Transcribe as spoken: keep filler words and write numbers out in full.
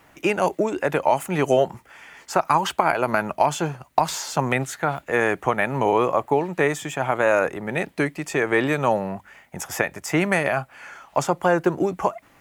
ind og ud af det offentlige rum, så afspejler man også os som mennesker øh, på en anden måde. Og Golden Days, synes jeg, har været eminent dygtig til at vælge nogle interessante temaer, og så brede dem ud på